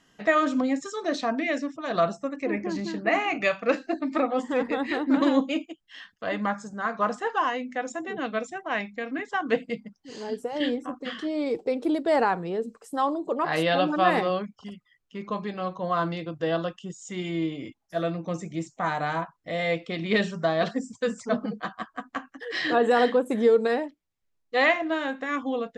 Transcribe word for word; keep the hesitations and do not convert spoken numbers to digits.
Até hoje de manhã: "Vocês vão deixar mesmo?" Eu falei: "Laura, você estava querendo que a gente nega pra pra você não ir?" Aí Marcos: "Não, agora você vai, não quero saber não, agora você vai, não quero nem saber." Mas é isso, tem que tem que liberar mesmo, porque senão não não Aí ela acostuma, né. falou que que combinou com um amigo dela que se ela não conseguisse parar, eh, que ele ia ajudar ela a estacionar. Mas ela conseguiu, né? É, não, tem a rola